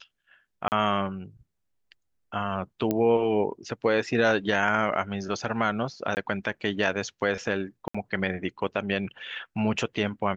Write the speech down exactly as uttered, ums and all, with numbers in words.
Am, ah, tuvo, se puede decir a- ya a mis dos hermanos, a de cuenta que ya después él como que me dedicó también mucho tiempo